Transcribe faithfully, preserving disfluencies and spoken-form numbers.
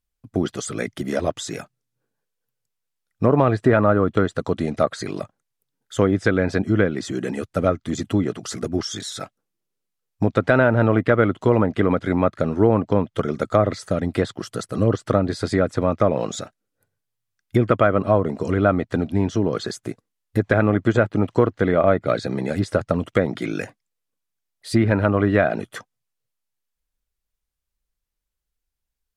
puistossa leikkiviä lapsia. Normaalisti hän ajoi töistä kotiin taksilla. Soi itselleen sen ylellisyyden, jotta välttyisi tuijotuksilta bussissa. Mutta tänään hän oli kävellyt kolmen kilometrin matkan Roon konttorilta Karlstadin keskustasta Norrstrandissa sijaitsevaan taloonsa. Iltapäivän aurinko oli lämmittänyt niin suloisesti, että hän oli pysähtynyt korttelia aikaisemmin ja istahtanut penkille. Siihen hän oli jäänyt.